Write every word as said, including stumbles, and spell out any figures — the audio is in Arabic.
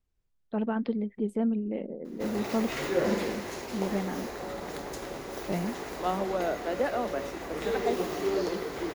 الطالب عنده الالتزام اللي اللي الطالب في اليابان عنده. فاهم؟ ما هو ما ده اه بس بس انا حاسس